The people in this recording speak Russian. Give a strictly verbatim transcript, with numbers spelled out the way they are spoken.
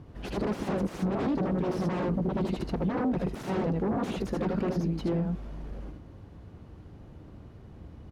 Что касается МОИД, он призвал увеличить объем официальной помощи в целях развития.